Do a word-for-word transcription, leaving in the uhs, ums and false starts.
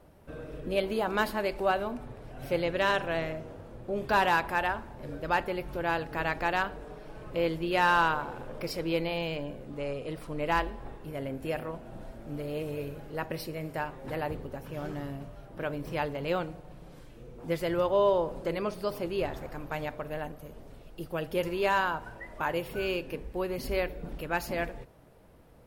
Ni el día más adecuado celebrar eh, un cara a cara, el debate electoral cara a cara, el día que se viene del funeral y del entierro de la presidenta de la Diputación eh, Provincial de León. Desde luego tenemos doce días de campaña por delante y cualquier día parece que puede ser, que va a ser